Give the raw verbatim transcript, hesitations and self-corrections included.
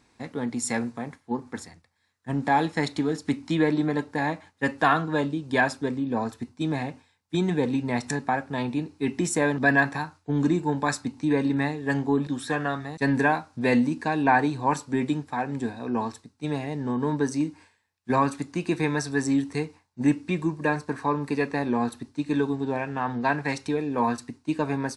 है twenty seven point four percent. घंटाल festival Spiti valley में लगता है, रत्तांग valley, gas valley Lahaul Spiti में है, pin valley national park nineteen eighty seven बना था, कुंगरी गोम्पा स्पीति वैली में है, रंगोली दूसरा नाम है, चंद्रा वैली का लारी हॉर्स ब्रीडिंग फार्म जो है वो लाहौल स्पीति में है, नोनो वजीर लाहौल स्पीति के फेमस वजीर थे, ग्रिप्पी ग्रुप डांस परफॉर्म किया जाता है लाहौल स्पीति के लोगों के द्वारा, नामगान फेस्टिवल लाहौल स्पीति का फेमस